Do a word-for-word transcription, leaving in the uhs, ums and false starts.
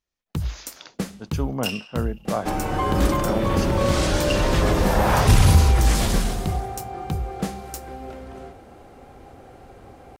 The two men hurried back.